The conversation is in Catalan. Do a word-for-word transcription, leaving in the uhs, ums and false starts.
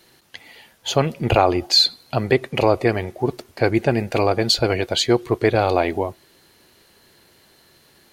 Són ràlids, amb bec relativament curt que habiten entre la densa vegetació propera a l'aigua.